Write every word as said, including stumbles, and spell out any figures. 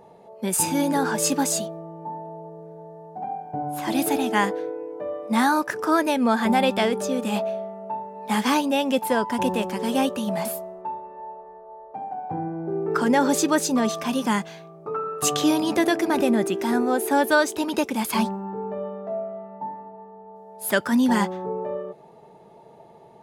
無数の星々、それぞれが何億光年も離れた宇宙で長い年月をかけて輝いています。この星々の光が地球に届くまでの時間を想像してみてください。そこには